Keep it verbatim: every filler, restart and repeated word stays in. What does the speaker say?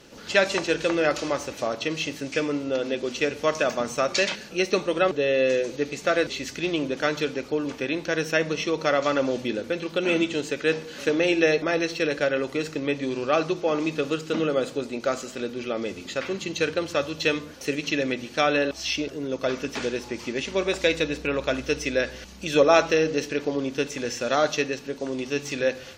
Ceea ce încercăm noi acum să facem și suntem în negocieri foarte avansate este un program de depistare și screening de cancer de col uterin care să aibă și o caravană mobilă. Pentru că nu e niciun secret, femeile, mai ales cele care locuiesc în mediul rural, după o anumită vârstă nu le mai scoți din casă să le duci la medic. Și atunci încercăm să aducem serviciile medicale și în localitățile respective. Și vorbesc aici despre localitățile izolate, despre comunitățile sărace, despre comunitățile